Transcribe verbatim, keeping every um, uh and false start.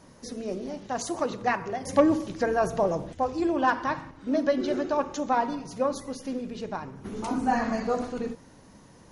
Sumienie, ta suchość w gardle, spojówki, które nas bolą. Po ilu latach my będziemy to odczuwali w związku z tymi wyziewami? Mam znajomego, który